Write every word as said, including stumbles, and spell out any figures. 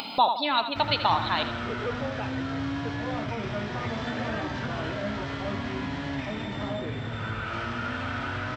บอกพี่มาพี่ต้องติดต่อใคร